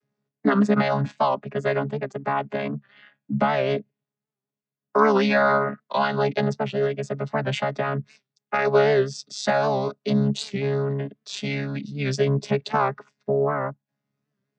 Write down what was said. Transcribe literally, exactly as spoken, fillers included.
I'm gonna say my own fault because I don't think it's a bad thing. But earlier on, like, and especially like I said before the shutdown, I was so in tune to using TikTok for